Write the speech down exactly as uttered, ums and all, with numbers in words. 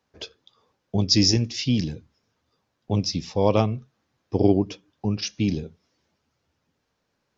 Und sie sind viele, und sie fordern Brot und Spiele.